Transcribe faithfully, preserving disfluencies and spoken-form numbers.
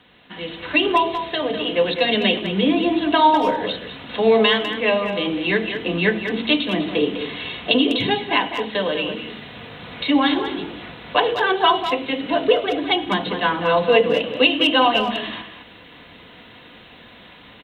this pre-mold facility that was going to make millions of dollars for Mount Gold and your, in your constituency, and you took that facility to Wyoming. What if Don Wells took this? We wouldn't think much of Don Wells, would we? We'd be going,